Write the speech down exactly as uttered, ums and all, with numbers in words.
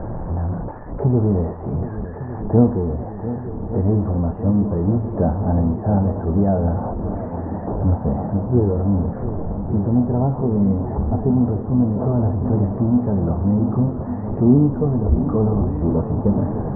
¿Qué le voy a decir? Tengo que tener información prevista, analizada, estudiada. No sé, no pude dormir. Me tomé el trabajo de hacer un resumen de todas las historias clínicas de los médicos, clínicos, de los psicólogos y de los psiquiatras